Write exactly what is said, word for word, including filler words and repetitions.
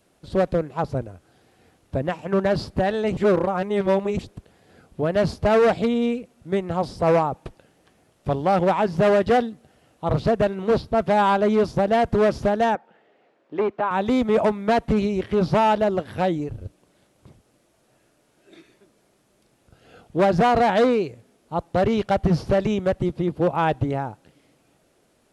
أسوة حسنة. فنحن نستلجر أنيموميشت ونستوحي منها الصواب. فالله عز وجل أرشد المصطفى عليه الصلاة والسلام لتعليم أمته خصال الخير وزرع الطريقة السليمة في فؤادها.